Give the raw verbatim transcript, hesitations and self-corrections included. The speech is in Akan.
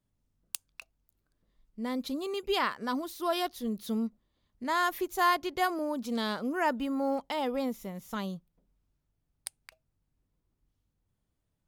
Nantwinini bi a n'ahosuo yɛ tuntum na fitaa deda mu gyina nwura bi mu resensan.